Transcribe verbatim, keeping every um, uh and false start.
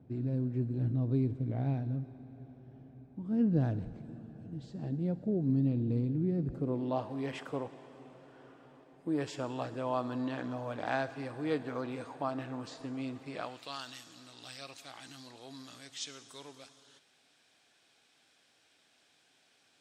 لا يوجد له نظير في العالم وغير ذلك. الإنسان يقوم من الليل ويذكر الله ويشكره ويسأل الله دوام النعمة والعافية ويدعو لإخوانه المسلمين في أوطانهم أن الله يرفع عنهم الغمة ويكشف الكربة.